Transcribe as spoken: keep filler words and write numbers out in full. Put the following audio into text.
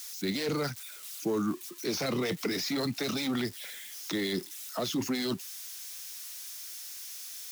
de guerra, por esa represión terrible que ha sufrido